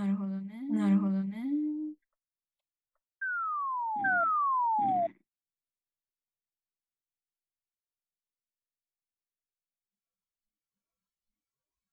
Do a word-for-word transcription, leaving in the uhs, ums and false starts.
なるほどね。なるほどね。うん。うん。